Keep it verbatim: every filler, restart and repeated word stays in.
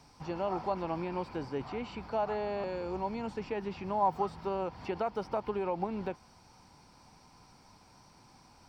Generalul Coandă în o mie nouă sute zece și care în o mie nouă sute șaizeci și nouă a fost cedată statului român de